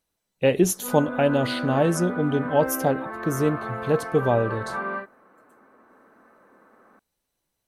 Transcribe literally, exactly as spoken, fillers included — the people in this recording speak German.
Er ist von einer Schneise um den Ortsteil abgesehen komplett bewaldet.